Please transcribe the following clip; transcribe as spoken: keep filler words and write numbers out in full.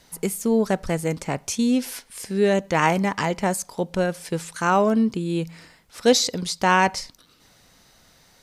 Ist so repräsentativ für deine Altersgruppe, für Frauen, die frisch im Start